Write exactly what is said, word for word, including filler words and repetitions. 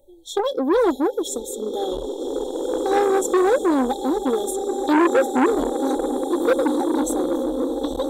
She might really hurt herself someday. I was believing the obvious, and with me, but I couldn't help myself. I think